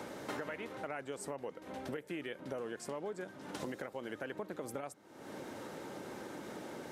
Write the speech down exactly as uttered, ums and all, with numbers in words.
Говорит Радио Свобода. В эфире «Дороги к свободе». У микрофона Виталий Портников. Здравствуйте.